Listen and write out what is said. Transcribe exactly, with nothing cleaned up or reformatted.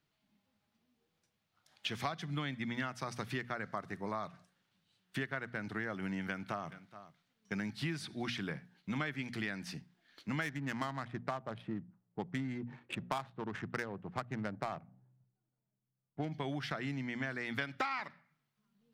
Ce facem noi în dimineața asta, fiecare particular, fiecare pentru el, e un inventar. Când închizi ușile, nu mai vin clienții, nu mai vine mama și tata și copiii și pastorul și preotul, fac inventar. Pun pe ușa inimii mele, inventar!